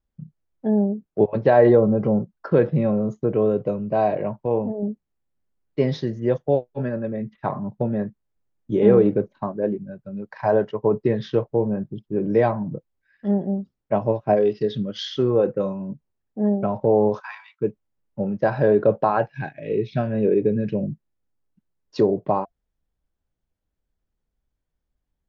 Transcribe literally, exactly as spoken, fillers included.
嗯我们家也有那种客厅有那种四周的灯带，然后嗯电视机后后面的那面墙后面也有一嗯个藏在里面的灯，就开了之后电视后面就是亮的，嗯嗯然后还有一些什么射灯，嗯然后还有一个我们家还有一个吧台，上面有一个那种酒吧